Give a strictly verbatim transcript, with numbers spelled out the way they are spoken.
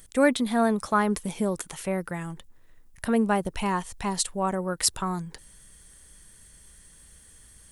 George and Helen climbed the hill to the fairground, coming by the path past Waterworks Pond.